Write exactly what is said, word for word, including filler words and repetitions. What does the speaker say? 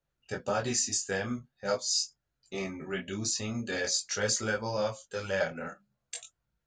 The body system helps in reducing the stress level of the learner.